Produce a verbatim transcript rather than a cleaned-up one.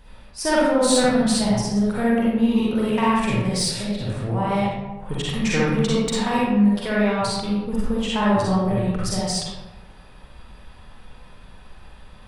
Several circumstances occurred immediately after this fit of riot, which contributed to heighten the curiosity with which I was already possessed.